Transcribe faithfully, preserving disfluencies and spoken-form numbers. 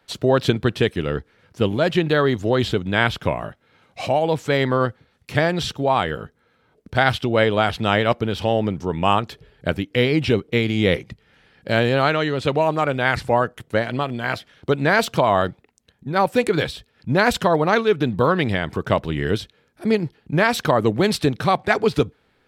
sports in particular, the legendary voice of NASCAR, Hall of Famer Ken Squire, passed away last night up in his home in Vermont at the age of eighty-eight. And you know, I know you're going to say, well, I'm not a NASCAR fan. I'm not a NASCAR. But NASCAR, now think of this. NASCAR, when I lived in Birmingham for a couple of years, I mean, NASCAR, the Winston Cup, that was the